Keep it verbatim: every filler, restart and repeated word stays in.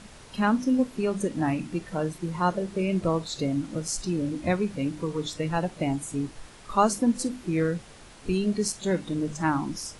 camped in the fields at night because the habit they indulged in was stealing everything for which they had a fancy, caused them to fear being disturbed in the towns.